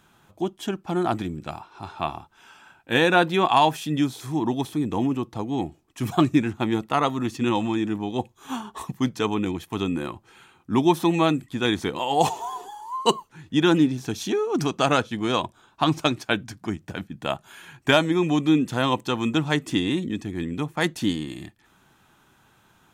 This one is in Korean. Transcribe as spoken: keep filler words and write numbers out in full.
꽃을 파는 아들입니다. 하하. 에라디오 아홉 시 뉴스 후 로고송이 너무 좋다고 주방일을 하며 따라 부르시는 어머니를 보고 문자 보내고 싶어졌네요. 로고송만 기다리세요. 어, 이런 일이 있어. 슈도 따라하시고요. 항상 잘 듣고 있답니다. 대한민국 모든 자영업자분들 화이팅. 윤태경님도 화이팅.